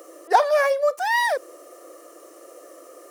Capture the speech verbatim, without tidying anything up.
ยังไงมูตี้